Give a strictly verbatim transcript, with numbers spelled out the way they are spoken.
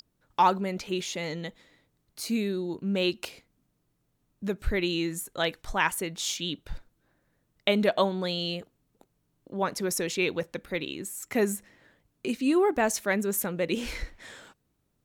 augmentation to make the pretties like placid sheep and to only want to associate with the pretties. Because if you were best friends with somebody